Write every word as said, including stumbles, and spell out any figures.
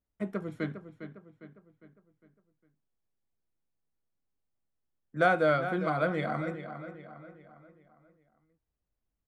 حته في الفيلم. لا ده فيلم عالمي يا عم.